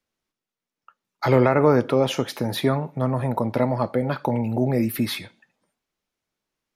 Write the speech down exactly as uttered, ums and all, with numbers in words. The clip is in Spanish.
A lo largo de toda su extensión no nos encontramos apenas con ningún edificio.